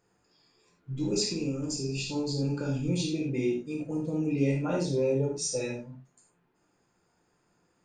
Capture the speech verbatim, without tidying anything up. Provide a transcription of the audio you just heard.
Duas crianças estão usando carrinhos de bebê enquanto uma mulher mais velha observa.